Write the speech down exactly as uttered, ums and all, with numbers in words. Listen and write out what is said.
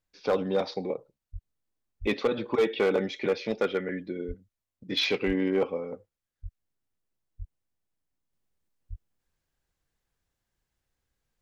faire du bien à son doigt. Et toi, du coup, avec euh, la musculation, t'as jamais eu de déchirure euh,